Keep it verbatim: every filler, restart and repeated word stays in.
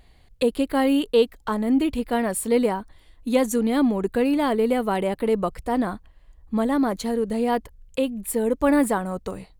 एके काळी एक आनंदी ठिकाण असलेल्या या जुन्या मोडकळीला आलेल्या वाड्याकडे बघताना मला माझ्या हृदयात एक जडपणा जाणवतोय.